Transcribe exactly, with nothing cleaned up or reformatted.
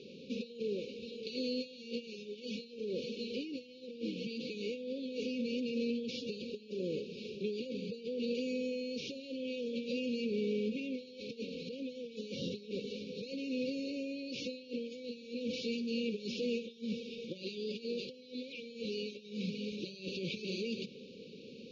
بصيرا ولو ألقى معاذيره لا تحرك